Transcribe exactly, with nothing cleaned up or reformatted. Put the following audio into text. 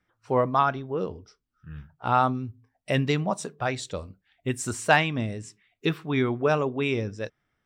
for a Māori world. Mm. Um, and then what's it based on? It's the same as if we are well aware that